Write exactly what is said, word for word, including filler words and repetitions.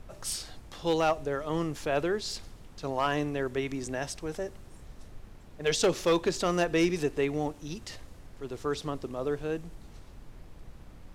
ducks pull out their own feathers to line their baby's nest with it. And they're so focused on that baby that they won't eat for the first month of motherhood.